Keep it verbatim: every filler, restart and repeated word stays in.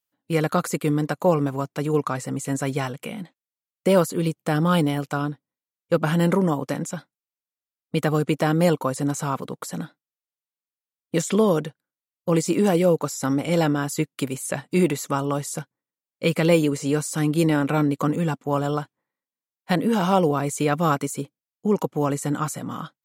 vielä kaksikymmentäkolme vuotta julkaisemisensa jälkeen. Teos ylittää maineeltaan jopa hänen runoutensa, mitä voi pitää melkoisena saavutuksena. Jos Lord olisi yhä joukossamme elämää sykkivissä Yhdysvalloissa, eikä leijuisi jossain Ginean rannikon yläpuolella, hän yhä haluaisi ja vaatisi ulkopuolisen asemaa.